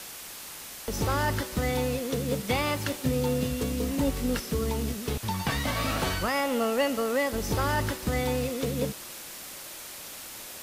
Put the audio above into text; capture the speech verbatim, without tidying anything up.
Start to play, dance with me, make me swing. When marimba rhythms start to play.